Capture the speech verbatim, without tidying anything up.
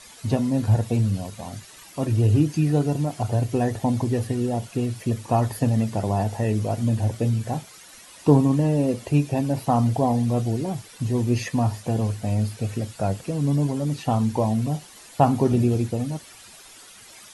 जब मैं घर पे नहीं होता हूँ। और यही चीज़ अगर मैं अदर प्लेटफॉर्म को, जैसे ये आपके फ्लिपकार्ट से मैंने करवाया था, एक बार मैं घर पे नहीं था, तो उन्होंने ठीक है मैं शाम को आऊँगा बोला, जो विश मास्टर होते हैं इसके फ्लिपकार्ट के, उन्होंने बोला मैं शाम को आऊँगा, शाम को डिलीवरी करूँगा।